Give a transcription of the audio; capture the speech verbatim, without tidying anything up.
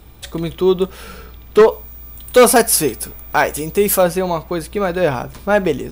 comi tudo. Tô, tô satisfeito. Ai, tentei fazer uma coisa aqui, mas deu errado. Mas beleza.